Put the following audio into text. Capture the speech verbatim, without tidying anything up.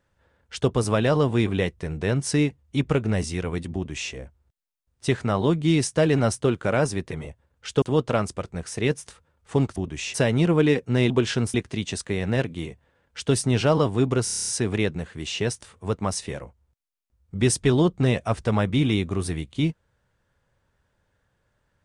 что позволяло выявлять тенденции и прогнозировать будущее. Технологии стали настолько развитыми, что большинство транспортных средств функционировали на большинстве электрической энергии, что снижало выбросы вредных веществ в атмосферу. Беспилотные автомобили и грузовики